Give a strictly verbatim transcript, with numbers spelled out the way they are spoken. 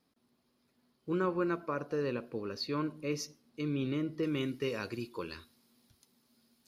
Una buena parte de la población es eminentemente agrícola.